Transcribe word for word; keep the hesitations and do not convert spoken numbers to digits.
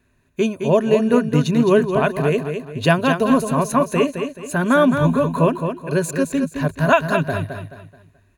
ᱤᱧ ᱚᱨᱞᱮᱹᱱᱰᱳ Disney world park ᱨᱮ ᱡᱟᱸᱜᱟ ᱫᱚᱦᱚ ᱥᱟᱶ ᱥᱟᱶᱛᱮ ᱥᱟᱱᱟᱢ ᱵᱷᱩᱜᱟᱹᱜ ᱠᱷᱚᱱ ᱨᱟᱹᱥᱠᱟᱹ ᱛᱮᱧ ᱛᱷᱟᱨᱛᱷᱟᱨᱟᱜ ᱠᱟᱱ ᱛᱟᱦᱮᱸ ᱾